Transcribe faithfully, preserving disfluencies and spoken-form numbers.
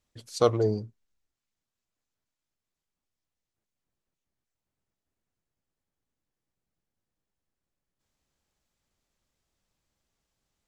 اختصار ليه؟